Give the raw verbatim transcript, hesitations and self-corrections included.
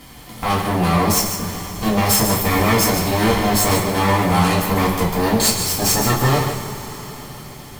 Uh, who knows? And most of the families in here, there's like no line for like the bridge specifically.